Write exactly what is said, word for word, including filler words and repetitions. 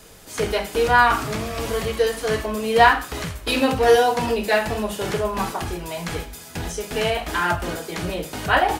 se te activa un rollito de esto de comunidad y me puedo comunicar con vosotros más fácilmente. Así que a por los diez mil, ¿vale?